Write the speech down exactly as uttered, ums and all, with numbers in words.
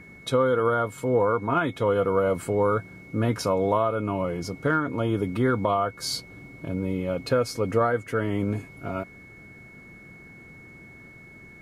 Toyota RAV four, my Toyota RAV four, makes a lot of noise. Apparently the gearbox and the uh, Tesla drivetrain uh,